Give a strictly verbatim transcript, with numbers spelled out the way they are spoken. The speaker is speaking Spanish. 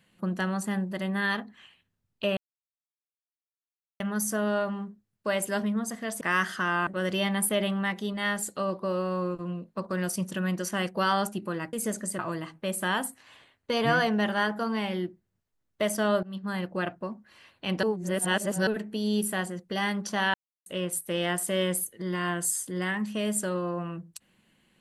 juntamos a entrenar, eh, hacemos son pues los mismos ejercicios, caja, podrían hacer en máquinas o con, o con los instrumentos adecuados, tipo las ejercicios que se, o las pesas, pero en verdad con el peso mismo del cuerpo. Entonces haces burpees, haces planchas, este, haces las lunges o